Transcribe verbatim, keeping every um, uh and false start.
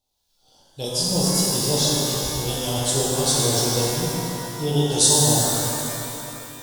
La dynastie des Hachemides, régnant actuellement sur la Jordanie, hérite de son oncle.